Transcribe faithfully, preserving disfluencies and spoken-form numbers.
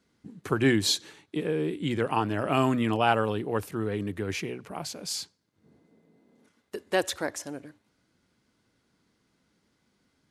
produce uh, either on their own unilaterally or through a negotiated process. That's correct, Senator.